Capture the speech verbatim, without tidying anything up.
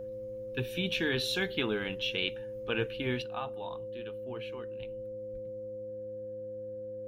The feature is circular in shape, but appears oblong due to foreshortening.